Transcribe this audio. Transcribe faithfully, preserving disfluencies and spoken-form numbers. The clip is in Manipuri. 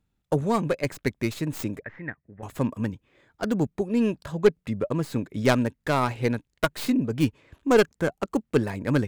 ꯑꯋꯥꯡꯕ ꯑꯦꯛꯁꯄꯦꯛꯇꯦꯁꯟꯁꯤꯡ ꯑꯁꯤꯅ ꯋꯥꯐꯝ ꯑꯃꯅꯤ, ꯑꯗꯨꯕꯨ ꯄꯨꯛꯅꯤꯡ ꯊꯧꯒꯠꯄꯤꯕ ꯑꯃꯁꯨꯡ ꯌꯥꯝꯅ ꯀꯥ ꯍꯦꯟꯅ ꯇꯛꯁꯤꯟꯕꯒꯤ ꯃꯔꯛꯇ ꯑꯀꯨꯞꯄ ꯂꯥꯏꯟ ꯑꯃ ꯂꯩ꯫